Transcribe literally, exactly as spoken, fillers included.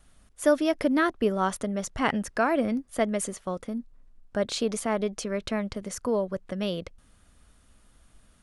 Sylvia could not be lost in Miss Patten's garden, said Missus Fulton, but she decided to return to the school with the maid.